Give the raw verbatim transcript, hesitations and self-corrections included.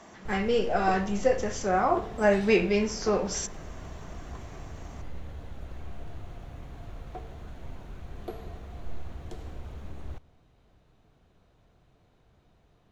I make uh desserts as well, like red bean soups.